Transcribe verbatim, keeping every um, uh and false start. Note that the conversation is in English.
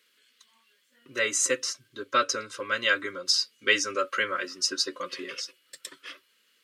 They set the pattern for many arguments based on that premise in subsequent years.